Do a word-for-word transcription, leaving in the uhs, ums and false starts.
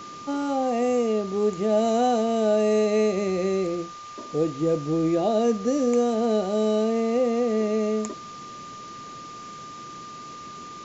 आए बुझाए वो जब याद आए।